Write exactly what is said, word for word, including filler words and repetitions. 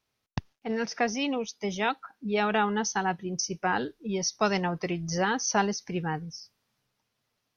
En els casinos de joc hi haurà una sala principal i es poden autoritzar sales privades.